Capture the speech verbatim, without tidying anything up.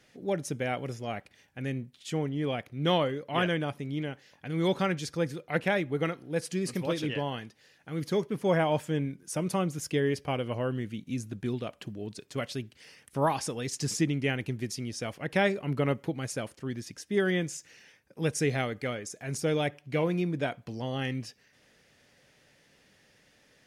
what it's about, what it's like. And then Sean, you like, no, I yeah. know nothing, you know. And then we all kind of just collectively, okay, we're going to, let's do this let's completely blind. Yeah. And we've talked before how often, sometimes the scariest part of a horror movie is the build up towards it, to actually, for us at least, to sitting down and convincing yourself, okay, I'm going to put myself through this experience. Let's see how it goes. And so like going in with that blind